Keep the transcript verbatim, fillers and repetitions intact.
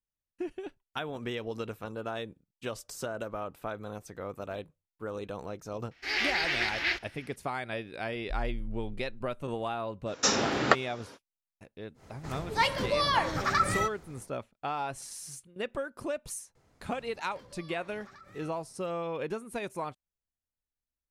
I won't be able to defend it. I just said about five minutes ago that I really don't like Zelda. Yeah, I mean, I, I think it's fine. I, I I will get Breath of the Wild, but for me, I was, it, I don't know, it's like game, swords and stuff. Uh, Snipper Clips, Cut It Out Together is also. It doesn't say it's launched.